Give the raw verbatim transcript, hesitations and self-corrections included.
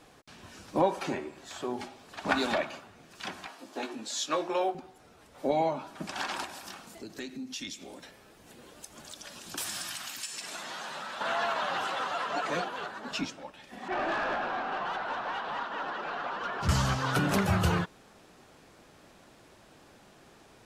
Okay, so what do you like? The Dayton snow globe or the Dayton cheese board? Okay, the cheese board.